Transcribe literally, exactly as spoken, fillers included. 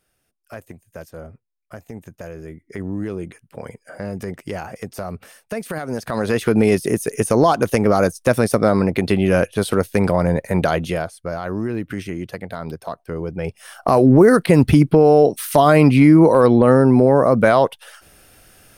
I think that that's a, I think that that is a, a really good point. And I think, yeah, it's, um, thanks for having this conversation with me. It's, it's, it's a lot to think about. It's definitely something I'm going to continue to just sort of think on and, and digest, but I really appreciate you taking time to talk through it with me. Uh, where can people find you or learn more about